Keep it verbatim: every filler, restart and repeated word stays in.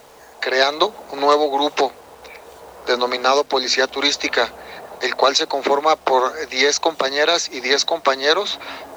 creando un nuevo grupo denominado Policía Turística, el cual se conforma por diez compañeras y diez compañeros